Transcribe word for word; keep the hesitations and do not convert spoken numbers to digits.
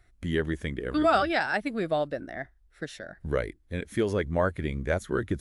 be everything to everyone. Well, yeah, I think we've all been there, for sure. Right. And it feels like marketing, that's where it gets